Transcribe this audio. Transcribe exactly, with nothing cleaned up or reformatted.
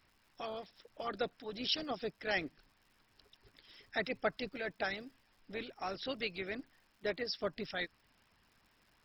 of or the position of a crank at a particular time will also be given, that is forty-five.